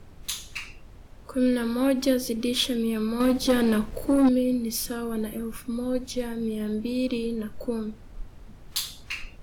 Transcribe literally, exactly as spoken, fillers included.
kumi na moja zidisha mia moja na kumi ni sawa na elfu moja mia mbili na kumi.